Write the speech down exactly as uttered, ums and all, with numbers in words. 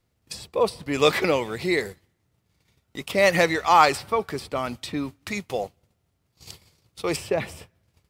You're supposed to be looking over here. You can't have your eyes focused on two people. So he says,